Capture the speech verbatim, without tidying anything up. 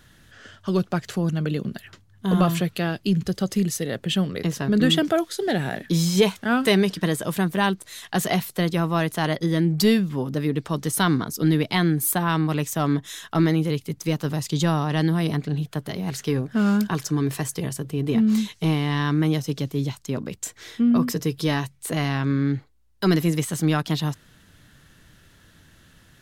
har gått back tvåhundra miljoner. Och bara försöka inte ta till sig det personligt. Exakt. Men du kämpar också med det här. Jättemycket ja. Paris. Och framförallt alltså efter att jag har varit så här, i en duo där vi gjorde podd tillsammans. Och nu är ensam och liksom, ja, men inte riktigt vet vad jag ska göra. Nu har jag äntligen hittat det. Jag älskar ju ja. allt som har med fest att göra, så att det är det. Mm. Eh, men jag tycker att det är jättejobbigt. Mm. Och så tycker jag att eh, ja, men det finns vissa som jag kanske har